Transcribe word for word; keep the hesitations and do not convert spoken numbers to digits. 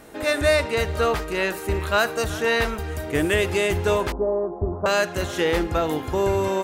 כנגד תוקף שמחת השם, כנגד תוקף שמחת השם ברוך הוא.